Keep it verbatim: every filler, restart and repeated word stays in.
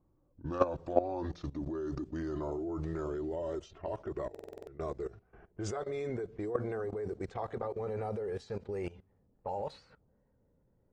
map on to the way that we in our ordinary lives talk about one another. Does that mean that the ordinary way that we talk about one another is simply false?